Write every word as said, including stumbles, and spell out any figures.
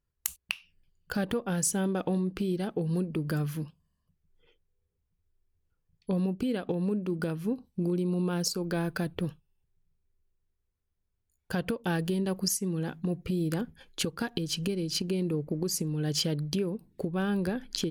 Kato asamba omupiira omuddugavu. Omupiira omuddugavu guli mu maaso ga Kato. Kato agenda kusimula mupiira kyokka ekigere ekigenda okugusimula kya ddyo kubanga kye